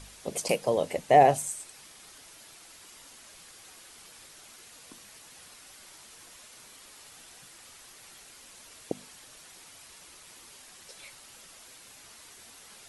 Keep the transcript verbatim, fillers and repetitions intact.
Let's take a look at this.